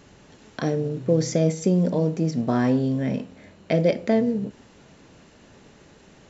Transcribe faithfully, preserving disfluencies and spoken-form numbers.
I'm processing all this buying right at that time